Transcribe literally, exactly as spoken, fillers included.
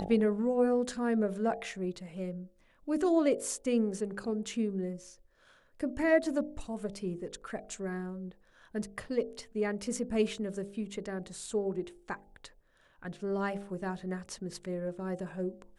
had been a royal time of luxury to him, with all its stings and contumelies, compared to the poverty that crept round and clipped the anticipation of the future down to sordid fact and life without an atmosphere of either hope